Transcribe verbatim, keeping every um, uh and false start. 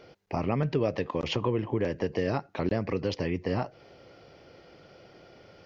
Parlamentu bateko osoko bilkura etetea, kalean protesta egitea...